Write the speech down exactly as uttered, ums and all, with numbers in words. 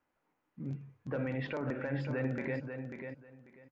The Minister of Defence then began.